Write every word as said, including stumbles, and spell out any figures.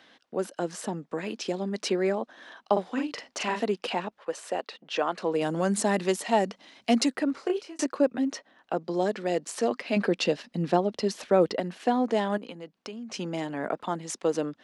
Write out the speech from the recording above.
was of some bright yellow material. A white taffety cap was set jauntily on one side of his head, and to complete his equipment, a blood-red silk handkerchief enveloped his throat and fell down in a dainty manner upon his bosom.